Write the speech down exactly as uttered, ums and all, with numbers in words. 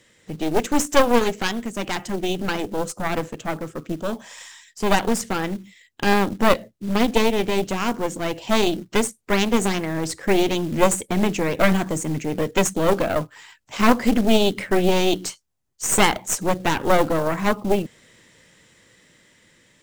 to do, which was still really fun because I got to lead my little squad of photographer people. So that was fun. Um, but my day-to-day job was like, hey, this brand designer is creating this imagery, or not this imagery, but this logo. How could we create sets with that logo? Or how could we